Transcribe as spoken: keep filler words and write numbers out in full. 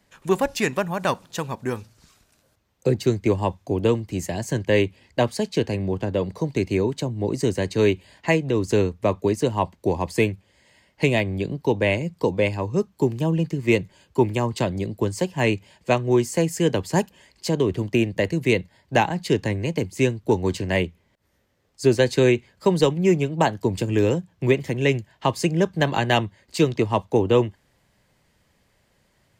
vừa phát triển văn hóa đọc trong học đường. Ở trường tiểu học Cổ Đông, thị xã Sơn Tây, đọc sách trở thành một hoạt động không thể thiếu trong mỗi giờ ra chơi hay đầu giờ và cuối giờ học của học sinh. Hình ảnh những cô bé, cậu bé háo hức cùng nhau lên thư viện, cùng nhau chọn những cuốn sách hay và ngồi say sưa đọc sách, trao đổi thông tin tại thư viện đã trở thành nét đẹp riêng của ngôi trường này. Giờ ra chơi, không giống như những bạn cùng trang lứa, Nguyễn Khánh Linh, học sinh lớp năm A năm, trường tiểu học Cổ Đông,